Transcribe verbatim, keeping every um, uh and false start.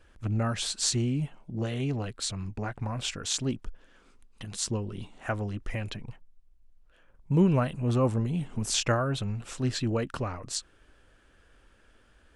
The Narshe Sea lay like some black monster asleep, and slowly, heavily panting. Moonlight was over me, with stars and fleecy white clouds.